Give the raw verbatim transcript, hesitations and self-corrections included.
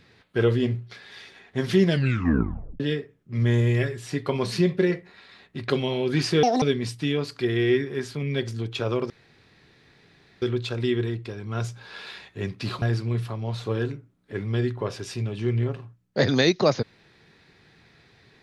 Pero bien, en fin, amigo. Oye, me, sí, como siempre, y como dice uno de mis tíos, que es un ex luchador de lucha libre y que además en Tijuana es muy famoso él, el médico asesino Junior. El médico hace